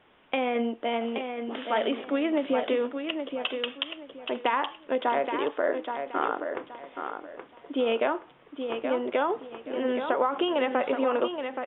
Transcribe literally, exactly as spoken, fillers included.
and then and slightly then squeeze, and if you have to squeeze, and if you have to like that, which I have to do for um, Diego, Diego, and go, and then start walking, and if I, if you want to go.